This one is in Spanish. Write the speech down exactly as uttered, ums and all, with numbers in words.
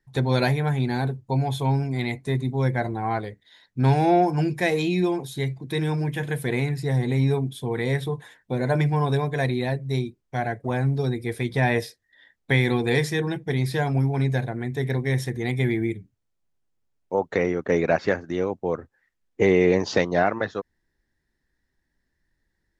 te podrás imaginar cómo son en este tipo de carnavales. No, nunca he ido, sí he tenido muchas referencias, he leído sobre eso, pero ahora mismo no tengo claridad de para cuándo, de qué fecha es. Pero debe ser una experiencia muy bonita, realmente creo que se tiene que vivir. Ok, ok, gracias Diego por eh, enseñarme